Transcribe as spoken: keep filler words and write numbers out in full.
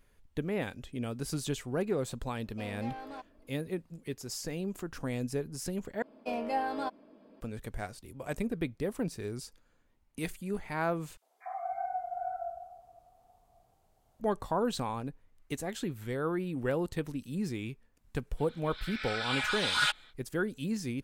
demand. You know, this is just regular supply and demand, and it it's the same for transit, it's the same for everything when there's capacity. But I think the big difference is if you have more cars on, it's actually very relatively easy to put more people on a train. It's very easy